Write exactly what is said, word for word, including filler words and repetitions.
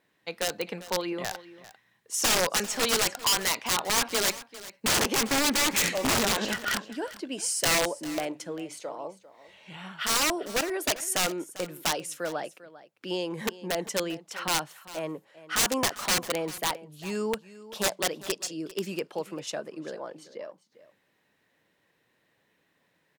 makeup, they can pull you. Yeah. So until you're like on that catwalk, you're like, no, they can't pull me back. Oh my gosh. You have to be so mentally strong. Yeah. How, what are like some advice for like being mentally tough and having that confidence that you can't let it get to you if you get pulled from a show that you really wanted to do?